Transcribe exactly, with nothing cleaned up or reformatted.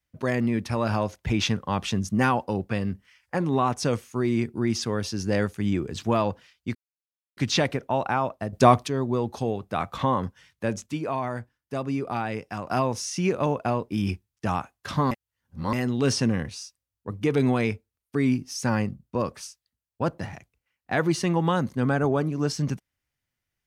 brand new telehealth patient options now open, and lots of free resources there for you as well. You could check it all out at D R will cole dot com. That's D R W I L L C O L E dot com. And listeners, we're giving away free signed books. What the heck? Every single month, no matter when you listen to